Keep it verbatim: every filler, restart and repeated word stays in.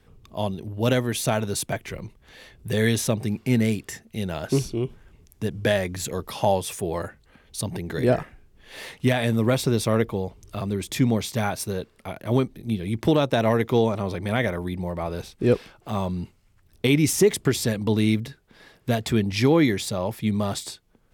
on whatever side of the spectrum, there is something innate in us mm-hmm. that begs or calls for something greater. Yeah. Yeah, and the rest of this article, um, there was two more stats that I, I went, you know, you pulled out that article, and I was like, man, I got to read more about this. Yep. Um, eighty-six percent believed that to enjoy yourself, you must